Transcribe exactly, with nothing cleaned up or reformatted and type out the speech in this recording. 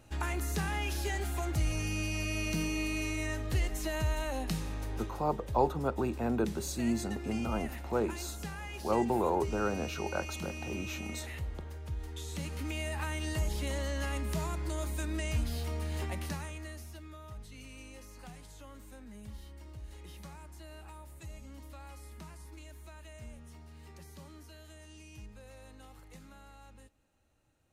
Ein Zeichen von dir, bitte. The club ultimately ended the season in ninth place, well below their initial expectations.